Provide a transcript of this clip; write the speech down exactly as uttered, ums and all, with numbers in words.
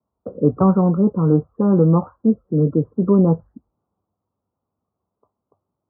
est engendré par le seul morphisme de Fibonacci.